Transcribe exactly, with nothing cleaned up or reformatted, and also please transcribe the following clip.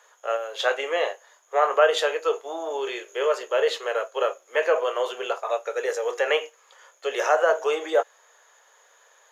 शादी में वहाँ बारिश आ गई तो पूरी बेवासी बारिश मेरा पूरा मेकअप नौजुबिल्लाह खराब कर दिया ऐसा बोलते नहीं। तो लिहाजा कोई भी